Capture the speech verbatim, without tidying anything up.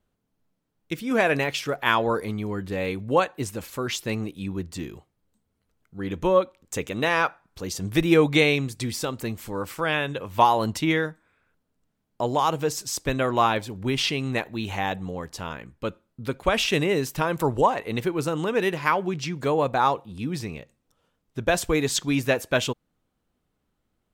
If you had an extra hour in your day, what is the first thing that you would do? Read a book, take a nap, play some video games, do something for a friend, volunteer. A lot of us spend our lives wishing that we had more time. But the question is, time for what? And if it was unlimited, how would you go about using it? The best way to squeeze that special